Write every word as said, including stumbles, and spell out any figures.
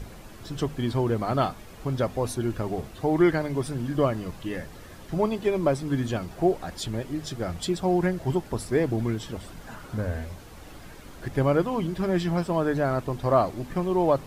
친척들이 서울에 많아 혼자 버스를 타고 서울을 가는 것은 일도 아니었기에 부모님께는 말씀드리지 않고 아침에 일찌감치 서울행 고속버스에 몸을 실었습니다. 네. 그때만 해도 인터넷이 활성화되지 않았던 터라 우편으로 왔던